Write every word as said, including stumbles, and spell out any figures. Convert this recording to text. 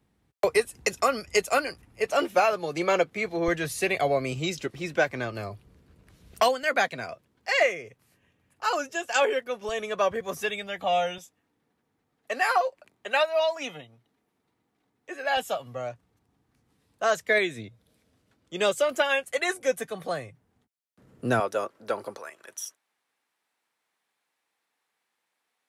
It's it's un it's un it's unfathomable the amount of people who are just sitting. Oh, well, I mean, he's he's backing out now. Oh, and they're backing out. Hey, I was just out here complaining about people sitting in their cars, and now and now they're all leaving. Isn't that something, bruh? That's crazy. You know, sometimes it is good to complain. No, don't don't complain. It's